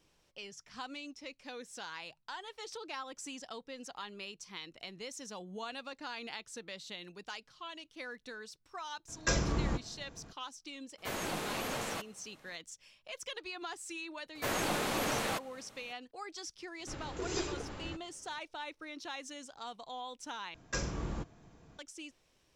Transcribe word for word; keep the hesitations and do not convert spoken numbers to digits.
is coming to COSI. Unofficial Galaxies opens on May tenth, and this is a one-of-a-kind exhibition with iconic characters, props, legendary ships, costumes, and behind-the-scenes secrets. It's going to be a must-see whether you're a Star Wars fan or just curious about one of the most famous sci-fi franchises of all time. Galaxies